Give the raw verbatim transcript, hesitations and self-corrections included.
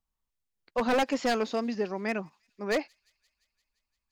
Ojalá que sean los zombies de Romero, ¿no ve?